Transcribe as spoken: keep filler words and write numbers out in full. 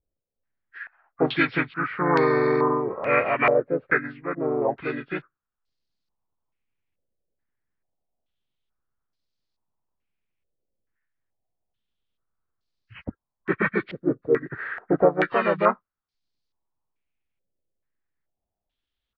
Ok, c'est plus chaud euh, à, à Marrakech qu'à Lisbonne euh, en plein été. Et t'as fait quoi là-bas?